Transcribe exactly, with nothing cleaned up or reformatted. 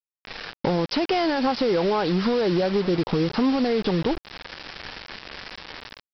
어, 책에는 사실 영화 이후의 이야기들이 거의 삼분의 일 정도?